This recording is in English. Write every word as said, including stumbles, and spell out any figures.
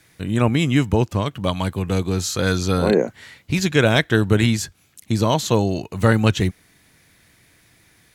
You know, me and you've both talked about Michael Douglas as uh, oh, yeah. he's a good actor, but he's he's also very much a